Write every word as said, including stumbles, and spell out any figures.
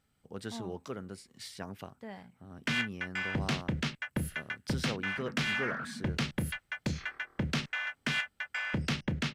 我这是我个人的想法。对，啊、呃，一年的话，呃，至少一个一个老师。